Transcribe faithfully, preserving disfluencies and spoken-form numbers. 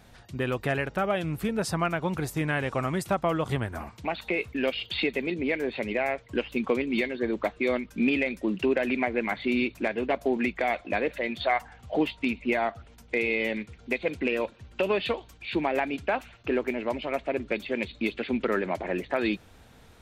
de lo que alertaba en Fin de Semana con Cristina el economista Pablo Jimeno. Más que los siete mil millones de sanidad, los cinco mil millones de educación, mil en cultura, el I más D más I, la deuda pública, la defensa, justicia, eh, desempleo, todo eso suma la mitad que lo que nos vamos a gastar en pensiones, y esto es un problema para el Estado. Y